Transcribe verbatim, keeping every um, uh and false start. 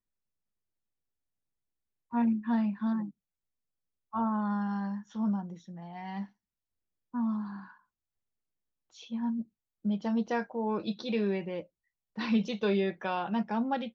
はいはいはい。ああ、そうなんですね。ああ、治安、めちゃめちゃこう生きる上で大事というか、なんかあんまり